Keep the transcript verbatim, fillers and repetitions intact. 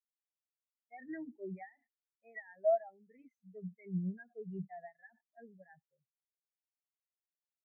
Fer-li un collar era alhora un risc d'obtenir una collita de raps als braços.